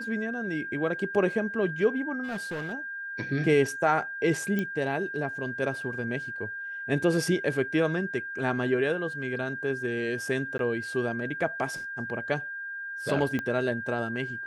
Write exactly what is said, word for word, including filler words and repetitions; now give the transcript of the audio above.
vinieran y, igual aquí, por ejemplo, yo vivo en una zona uh-huh. que está, es literal la frontera sur de México. Entonces sí, efectivamente, la mayoría de los migrantes de Centro y Sudamérica pasan por acá. Claro. Somos literal la entrada a México.